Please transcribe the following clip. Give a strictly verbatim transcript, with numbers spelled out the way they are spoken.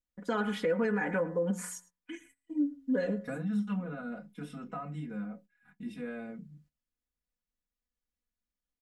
不知道是谁会买这种东西。对，感觉就是为了就是当地的一些